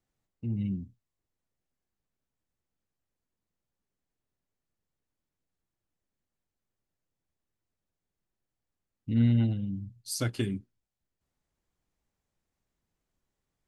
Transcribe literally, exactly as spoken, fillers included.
Hum. Hum, saquei.